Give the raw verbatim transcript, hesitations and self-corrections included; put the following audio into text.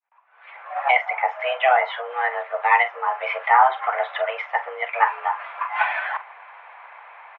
Este castillo es uno de los lugares más visitados por los turistas en Irlanda.